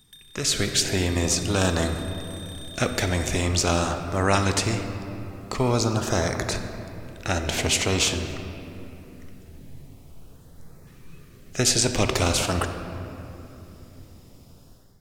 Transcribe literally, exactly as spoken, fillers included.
This week's theme is learning. Upcoming themes are morality, cause and effect, and frustration. This is a podcast from